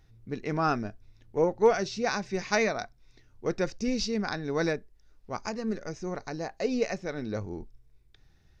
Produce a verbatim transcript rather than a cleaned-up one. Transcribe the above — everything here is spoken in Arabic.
بالإمامة، ووقوع الشيعة في حيرة وتفتيشهم عن الولد وعدم العثور على أي أثر له.